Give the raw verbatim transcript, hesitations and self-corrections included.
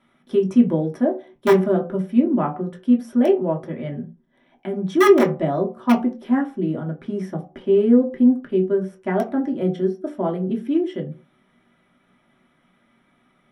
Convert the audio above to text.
Katie Bolter gave her a perfume bottle to keep slate water in, and Juliet Bell copied carefully on a piece of pale pink paper scalloped on the edges the following effusion.